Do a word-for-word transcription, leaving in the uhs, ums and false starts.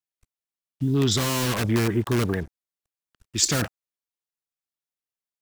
you lose all of your equilibrium. You start